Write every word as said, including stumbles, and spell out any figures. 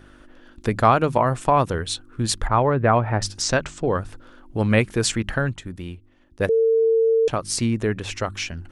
The God of our fathers, whose power thou hast set forth, will make this return to thee, that thou shalt see their destruction.